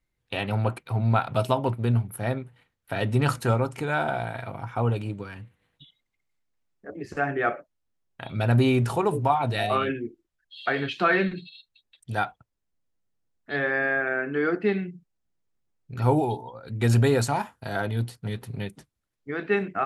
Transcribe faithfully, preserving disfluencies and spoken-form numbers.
يعني هم هم بتلخبط بينهم، فاهم؟ فاديني اختيارات كده احاول اجيبه يعني. يا ابني سهل يا ابني. ما انا بيدخلوا في بعض يعني. أقول أينشتاين، لا. آه، نيوتن. هو الجاذبية صح؟ آه نيوتن نيوتن نيوتن. نيوتن